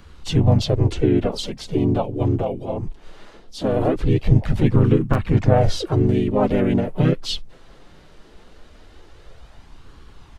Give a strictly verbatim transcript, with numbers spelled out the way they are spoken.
two one seven two dot sixteen dot one dot one. So hopefully you can configure a loopback address and the wide area networks.